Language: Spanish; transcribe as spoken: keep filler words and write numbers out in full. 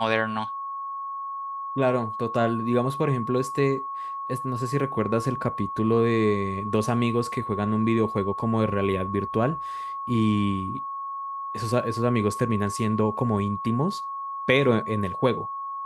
moderno. Claro, total. Digamos, por ejemplo, este, este, no sé si recuerdas el capítulo de dos amigos que juegan un videojuego como de realidad virtual y esos, a- esos amigos terminan siendo como íntimos, pero en el juego.